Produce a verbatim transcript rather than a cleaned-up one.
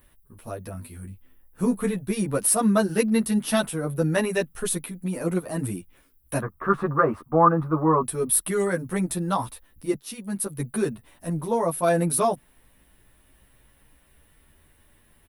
replied Don Quixote. "Who could it be but some malignant enchanter of the many that persecute me out of envy, that accursed race born into the world to obscure and bring to naught the achievements of the good, and glorify and exalt